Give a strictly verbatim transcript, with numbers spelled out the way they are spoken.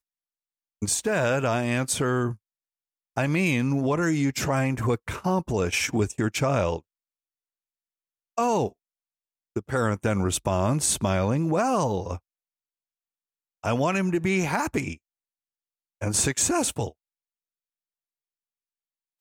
Instead, I answer, I mean, what are you trying to accomplish with your child? Oh, the parent then responds, smiling, well, I want him to be happy and successful.